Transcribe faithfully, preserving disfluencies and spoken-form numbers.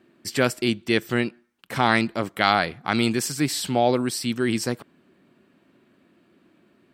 is just a different kind of guy. I mean, this is a smaller receiver. He's like